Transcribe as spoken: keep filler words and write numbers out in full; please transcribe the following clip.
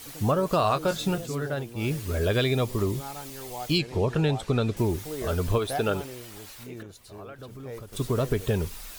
మరొక ఆకర్షణ చూడటానికి వెళ్ళగలిగినప్పుడు ఈ కోటను ఎంచుకున్నందుకు అనుభవిస్తున్నాను. చాలా డబ్బులు ఖర్చు కూడా పెట్టాను.